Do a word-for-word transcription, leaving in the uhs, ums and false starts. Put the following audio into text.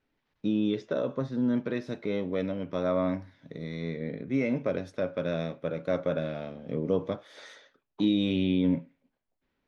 Y estaba pues en una empresa que, bueno, me pagaban eh, bien para estar para, para acá, para Europa. Y